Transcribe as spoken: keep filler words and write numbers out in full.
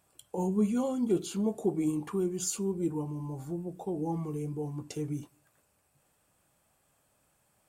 Obuyonjo kimu ku bintu ebisuubirwa mu muvubuka ow'omulembe Omutebi.